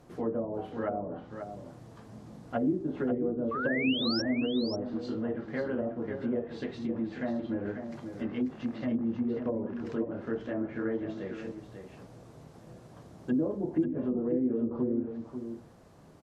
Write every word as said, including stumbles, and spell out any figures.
four dollars per hour. Per hour. I used this radio as I was studying for my ham radio license, and later paired it up with a D X sixty B transmitter and H G ten B G F O to complete my first amateur radio station. The notable features of the radio include